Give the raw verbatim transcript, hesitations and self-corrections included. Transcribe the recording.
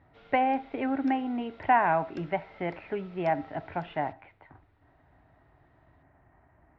Beth yw'r meini prawf i fesur llwyddiant y prosiect?